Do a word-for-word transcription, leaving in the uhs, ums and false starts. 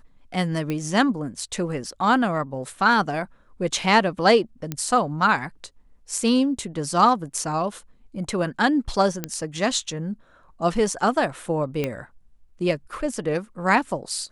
and the resemblance to his honorable father, which had of late been so marked, seemed to dissolve itself into an unpleasant suggestion of his other forebear, the acquisitive Raffles.